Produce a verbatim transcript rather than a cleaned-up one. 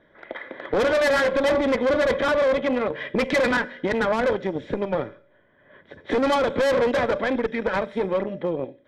ஒருதலை காலத்துல இருந்து இன்னைக்கு ஒருதலை காதல் வரைக்கும் நிக்கிறேன்னா என்ன வாழ வச்சது சினிமா. சினிமாவோட பேர் வந்து அதை பயன்படுத்தி அரசியல் வரும் போகும்.